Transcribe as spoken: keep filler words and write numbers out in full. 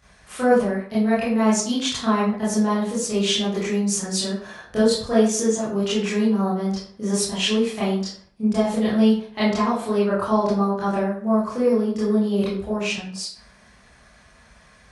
Further, and recognize each time as a manifestation of the dream sensor those places at which a dream element is especially faint, indefinitely and doubtfully recalled among other, more clearly delineated portions.